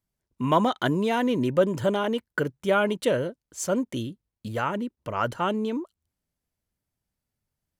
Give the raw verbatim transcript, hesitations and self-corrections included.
मम अन्यानि निबन्धनानि कृत्याणि च सन्ति यानि प्राधान्यम्